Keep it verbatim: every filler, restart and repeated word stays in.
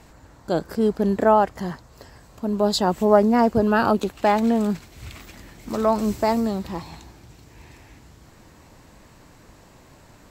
ก็คือเพิ่นรอดค่ะเพิ่นบ่เฉาเพราะว่าง่ายเพิ่นมาเอาจากแป้งหนึ่งมาลงอีกแป้งหนึ่งค่ะ